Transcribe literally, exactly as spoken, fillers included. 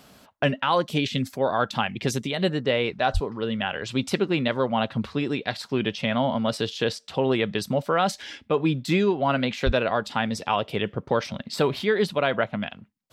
an allocation for our time, because at the end of the day, that's what really matters. We typically never want to completely exclude a channel unless it's just totally abysmal for us, but we do want to make sure that our time is allocated proportionally. So here is what I recommend.